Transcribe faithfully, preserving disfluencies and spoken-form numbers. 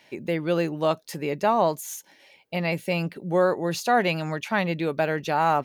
They really look to the adults. And I think we're we're starting and we're trying to do a better job